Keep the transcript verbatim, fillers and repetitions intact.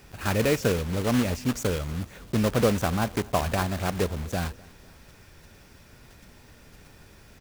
หารายได้เสริมแล้วก็มีอาชีพเสริมคุณนพดลสามารถติดต่อได้นะครับเดี๋ยวผมจะ